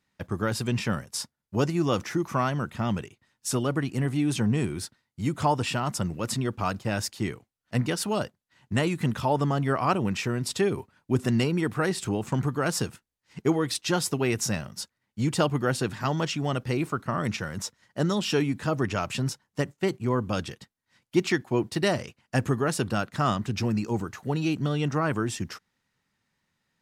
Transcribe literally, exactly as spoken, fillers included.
At Progressive Insurance, whether you love true crime or comedy, celebrity interviews or news, you call the shots on what's in your podcast queue. And guess what? Now you can call them on your auto insurance too, with the Name Your Price tool from Progressive. It works just the way it sounds. You tell Progressive how much you want to pay for car insurance, and they'll show you coverage options that fit your budget. Get your quote today at Progressive dot com to join the over twenty-eight million drivers who... Tr-